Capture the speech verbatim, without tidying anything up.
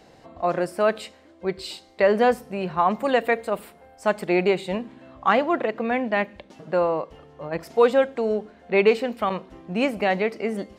or research which tells us the harmful effects of such radiation, I would recommend that the exposure to radiation from these gadgets is